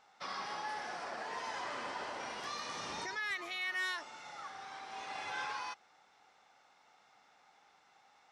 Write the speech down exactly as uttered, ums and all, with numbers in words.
Come on, Hannah.